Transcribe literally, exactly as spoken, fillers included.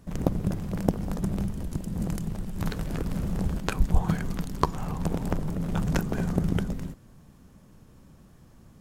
The warm glow of the moon